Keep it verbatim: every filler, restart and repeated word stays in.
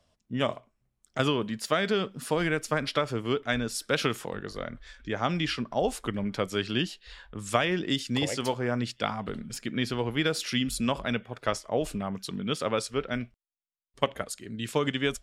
Ja, also die zweite Folge der zweiten Staffel wird eine Special-Folge sein. Wir haben die schon aufgenommen tatsächlich, weil ich nächste Korrekt. Woche ja nicht da bin. Es gibt nächste Woche weder Streams noch eine Podcast-Aufnahme zumindest, aber es wird einen Podcast geben. Die Folge, die wir jetzt